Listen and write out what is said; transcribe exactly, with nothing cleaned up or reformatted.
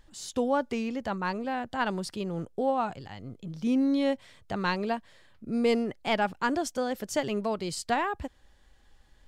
store dele, der mangler. Der er der måske nogle ord eller en, en linje, der mangler. Men er der andre steder i fortællingen, hvor det er større?